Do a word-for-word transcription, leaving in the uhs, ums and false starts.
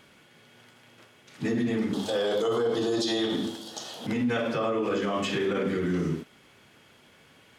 ne bileyim e, övebileceğim, minnettar olacağım şeyler görüyorum.